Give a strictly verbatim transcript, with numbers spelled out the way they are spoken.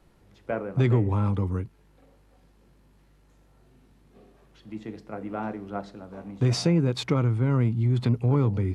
They go wild over it. They say that Stradivari used an oil base